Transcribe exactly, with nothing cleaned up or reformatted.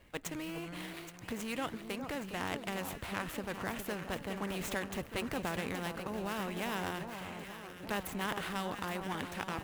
it to me, because you don't think of that as passive aggressive, but then when you start to think about it, you're like, oh wow, yeah, that's not how I want to